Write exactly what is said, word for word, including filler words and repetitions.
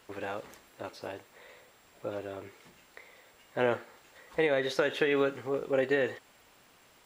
move it out outside. But um, I don't know. Anyway, I just thought I'd show you what, what, what I did.